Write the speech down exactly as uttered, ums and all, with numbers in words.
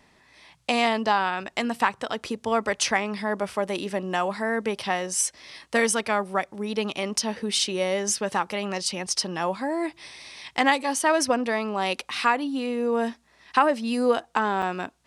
And um, and the fact that, like, people are betraying her before they even know her because there's, like, a re- reading into who she is without getting the chance to know her. And I guess I was wondering, like, how do you, how have you um,